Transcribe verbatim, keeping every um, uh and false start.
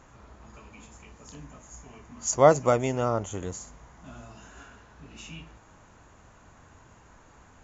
свадьба амины анджелес